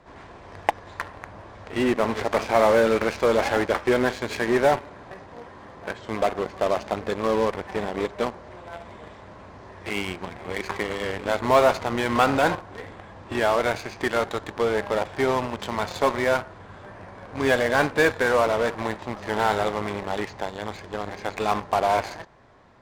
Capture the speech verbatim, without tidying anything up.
Y vamos a pasar a ver el resto de las habitaciones enseguida. Es un barco que está bastante nuevo, recién abierto. Y bueno, veis que las modas también mandan. Y ahora se estila otro tipo de decoración, mucho más sobria, muy elegante, pero a la vez muy funcional, algo minimalista. Ya no se llevan esas lámparas